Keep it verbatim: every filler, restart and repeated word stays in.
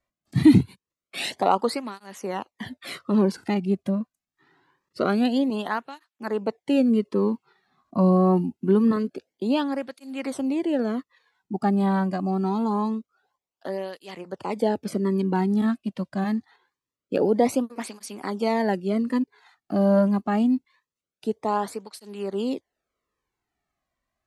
Kalau aku sih males ya, kalau harus kayak gitu. Soalnya ini apa, ngeribetin gitu. Oh, belum nanti iya ngeribetin diri sendiri lah. Bukannya nggak mau nolong, eh, ya ribet aja pesenannya banyak gitu kan. Ya udah sih masing-masing aja. Lagian kan eh, ngapain kita sibuk sendiri